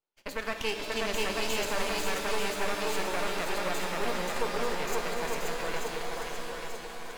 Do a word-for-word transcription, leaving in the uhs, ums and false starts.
Es verdad que quienes países están en esta